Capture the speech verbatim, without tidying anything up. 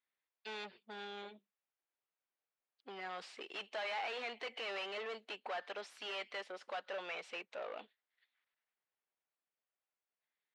Ujú. No, sí. Y todavía hay gente que ven el veinticuatro siete, esos cuatro meses y todo.